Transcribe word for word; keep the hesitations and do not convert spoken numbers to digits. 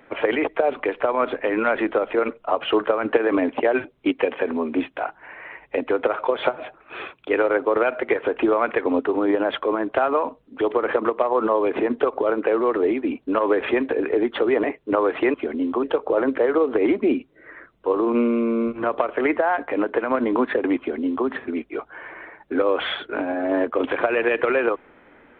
socialistas que estamos en una situación absolutamente demencial y tercermundista. Entre otras cosas, quiero recordarte que efectivamente, como tú muy bien has comentado, yo, por ejemplo, pago novecientos cuarenta euros de I B I. novecientos, he dicho bien, ¿eh? novecientos, ningún cuarenta euros de I B I por un, una parcelita que no tenemos ningún servicio, ningún servicio. Los eh, concejales de Toledo